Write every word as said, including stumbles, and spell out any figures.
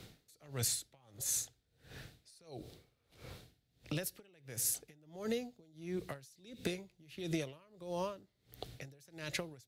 a response. So let's put it like this. In the morning, when you are sleeping, you hear the alarm go on, and there's a natural response.